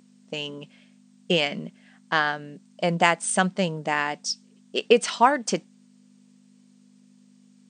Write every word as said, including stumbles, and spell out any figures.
thing in. Um, and that's something that it's hard to